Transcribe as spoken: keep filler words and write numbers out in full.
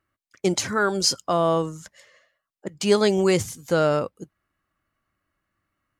in terms of dealing with the